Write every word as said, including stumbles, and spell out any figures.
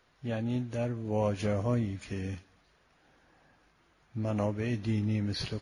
یعنی در واژه‌هایی که منابع دینی مثل